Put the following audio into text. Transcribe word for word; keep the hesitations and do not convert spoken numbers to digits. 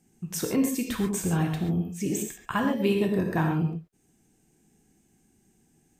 und zur Institutsleitung. Sie ist alle Wege gegangen.